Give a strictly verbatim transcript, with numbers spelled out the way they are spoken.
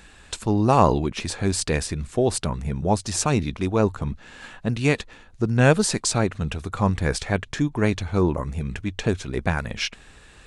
The lull which his hostess enforced on him was decidedly welcome, and yet the nervous excitement of the contest had too great a hold on him to be totally banished.